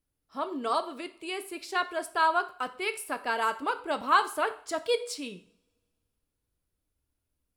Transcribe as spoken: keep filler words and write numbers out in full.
हम नव वित्तीय शिक्षा प्रस्तावक एतेक सकारात्मक प्रभावसँ चकित छी।